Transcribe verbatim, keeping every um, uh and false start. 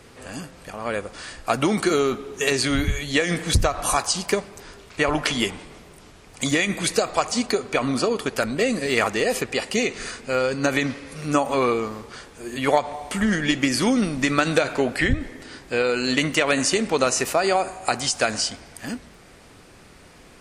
per la relève. Ah, donc, euh, il y a un constat pratique per lo client. Il y a un constat pratique per nosaltres també, et R D F, perquè euh, non, euh, il n'y aura plus les besoins de mandat qu'aucun, euh, l'intervention pourra se faire à distance. Hein?